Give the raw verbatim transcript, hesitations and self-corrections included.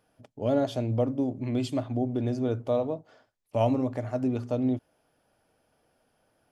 وانا عشان برضو مش محبوب بالنسبه للطلبه، فعمر ما كان حد بيختارني.